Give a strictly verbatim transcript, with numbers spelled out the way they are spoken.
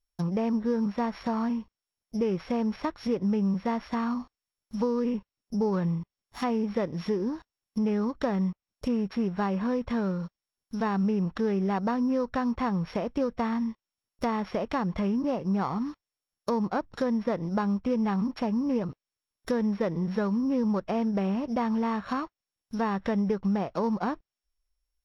đem gương ra soi, để xem sắc diện mình ra sao, vui, buồn, hay giận dữ. Nếu cần, thì chỉ vài hơi thở, và mỉm cười là bao nhiêu căng thẳng sẽ tiêu tan. Ta sẽ cảm thấy nhẹ nhõm. Ôm ấp cơn giận bằng tia nắng chánh niệm. Cơn giận giống như một em bé đang la khóc, và cần được mẹ ôm ấp.